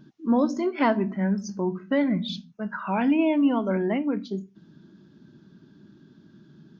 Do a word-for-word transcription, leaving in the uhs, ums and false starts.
Most inhabitants spoke Finnish, with hardly any other languages.